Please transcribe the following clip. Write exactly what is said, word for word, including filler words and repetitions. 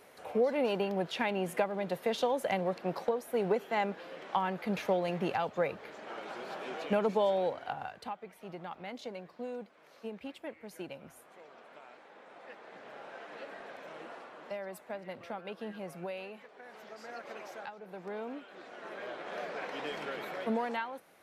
coordinating with Chinese government officials and working closely with them on controlling the outbreak. Notable uh, topics he did not mention include the impeachment proceedings. There is President Trump making his way out of the room. For more analysis.